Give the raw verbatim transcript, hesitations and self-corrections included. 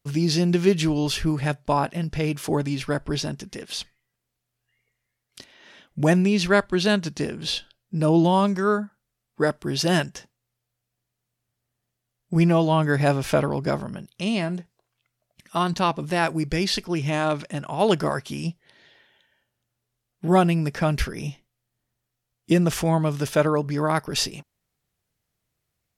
of these individuals who have bought and paid for these representatives. When these representatives no longer represent, we no longer have a federal government. And on top of that, we basically have an oligarchy running the country in the form of the federal bureaucracy.